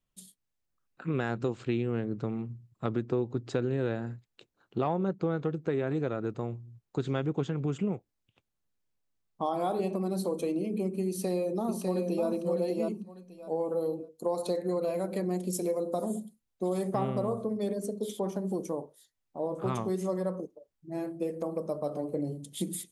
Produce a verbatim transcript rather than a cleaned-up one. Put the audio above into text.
मैं तो फ्री हूँ एकदम। अभी तो कुछ चल नहीं रहा है। लाओ, मैं तुम्हें थोड़ी तैयारी करा देता हूँ, कुछ मैं भी क्वेश्चन पूछ लूँ। हाँ यार, ये तो मैंने सोचा ही नहीं, क्योंकि इससे ना इससे थोड़ी ना तैयारी भी हो थोड़ी जाएगी तैयारी थोड़ी तैयारी और क्रॉस चेक भी हो जाएगा कि मैं किस लेवल पर हूँ। तो एक काम करो, हम्म। तुम मेरे से कुछ क्वेश्चन पूछो और कुछ हाँ, क्विज वगैरह पूछो। मैं देखता हूँ बता पाता हूँ कि नहीं।